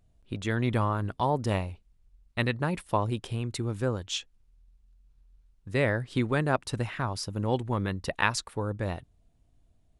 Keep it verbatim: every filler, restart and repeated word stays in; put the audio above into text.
He journeyed on all day, and at nightfall he came to a village. There he went up to the house of an old woman to ask for a bed.